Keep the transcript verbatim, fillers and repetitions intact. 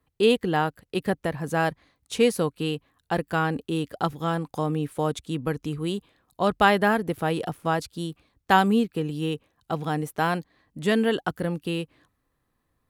ایک لاکھ اکہتر ہزار چھ سو کے ارکان ایک افغان قومی فوج کی بڑھتی ہوئی اور پائیدار دفاعی افواج کی تعمیر کے لیے افغانستان جنرل اکرم کے